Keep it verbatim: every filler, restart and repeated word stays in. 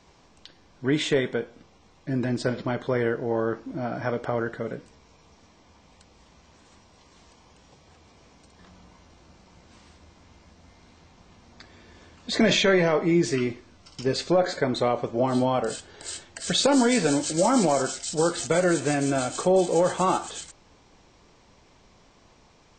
reshape it, and then send it to my plater or uh, have it powder coated. Just going to show you how easy this flux comes off with warm water. For some reason, warm water works better than uh, cold or hot.